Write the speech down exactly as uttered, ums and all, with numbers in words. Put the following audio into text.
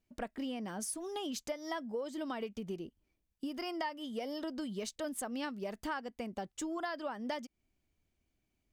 ಪ್ರಕ್ರಿಯೆನ ಸುಮ್ನೆ ಇಷ್ಟೆಲ್ಲ ಗೋಜಲು ಮಾಡಿಟ್ಟಿದೀರಿ. ಇದ್ರಿಂದಾಗಿ ಎಲ್ರದ್ದೂ ಎಷ್ಟೊಂದ್ ಸಮಯ ವ್ಯರ್ಥ ಆಗತ್ತೇಂತ ಚೂರಾದ್ರೂ ಅಂದಾಜ್